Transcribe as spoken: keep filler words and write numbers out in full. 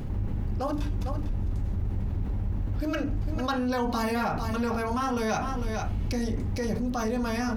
แล้วแล้วเฮ้ยมันมันเร็วไปอ่ะมันเร็วไปมากๆเลยอ่ะแกแกอย่าเพิ่งไปได้ไหมอ่ะ